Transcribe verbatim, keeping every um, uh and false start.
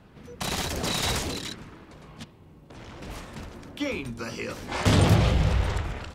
Gained the hill.